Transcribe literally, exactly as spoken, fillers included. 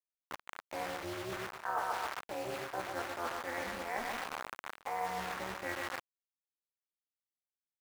And we uh, pay a little filter in here. And there's